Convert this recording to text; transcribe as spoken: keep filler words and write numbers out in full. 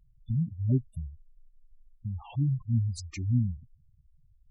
Don't like them. They're hungry as dreams.